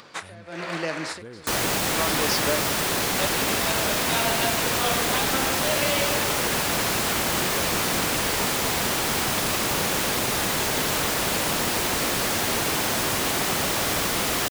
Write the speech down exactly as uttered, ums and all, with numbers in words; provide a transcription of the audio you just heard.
eleven six. Run this way.